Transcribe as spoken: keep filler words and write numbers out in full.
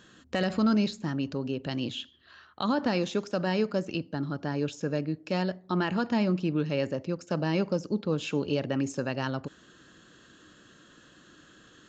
telefonon és számítógépen is. A hatályos jogszabályok az éppen hatályos szövegükkel, a már hatályon kívül helyezett jogszabályok az utolsó érdemi szövegállapot.